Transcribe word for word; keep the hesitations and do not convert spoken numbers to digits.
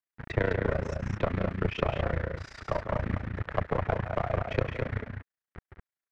Terry West, Dunbartonshire, Scotland. The couple had five children.